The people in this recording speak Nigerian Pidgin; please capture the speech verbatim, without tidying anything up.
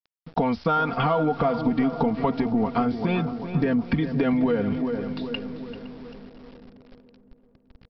concern how workers go dey comfortable and say them treat them well.